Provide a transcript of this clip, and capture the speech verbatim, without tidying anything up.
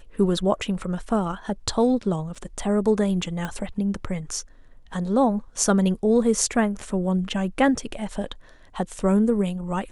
who was watching from afar, had told Long of the terrible danger now threatening the prince, and Long, summoning all his strength for one gigantic effort, had thrown the ring right